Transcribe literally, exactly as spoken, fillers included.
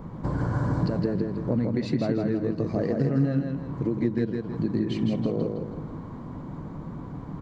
যাদের অনেক বেশি বায়ু নির্গত হয়, এ ধরনের রোগীদের যদি মতো